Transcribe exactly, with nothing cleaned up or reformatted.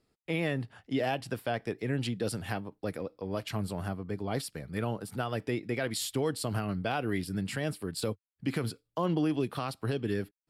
And you add to the fact that energy doesn't have, like electrons don't have a big lifespan. They don't, it's not like they, they got to be stored somehow in batteries and then transferred. So it becomes unbelievably cost prohibitive